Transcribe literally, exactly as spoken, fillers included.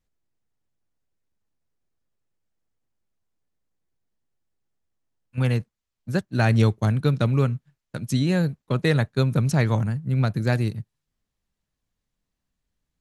Ngoài này rất là nhiều quán cơm tấm luôn, thậm chí ờ, có tên là cơm tấm Sài Gòn ấy, nhưng mà thực ra thì